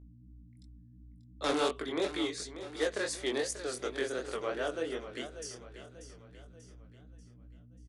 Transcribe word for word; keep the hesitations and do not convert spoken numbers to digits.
En el primer pis hi ha tres finestres de pedra treballada i ampits.